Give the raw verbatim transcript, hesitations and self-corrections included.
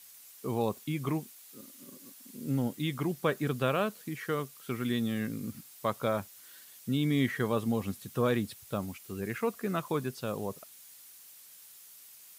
Вот, и гру ну, и группа "Ирдорад" еще, к сожалению, пока не имеющая возможности творить, потому что за решеткой находится, вот.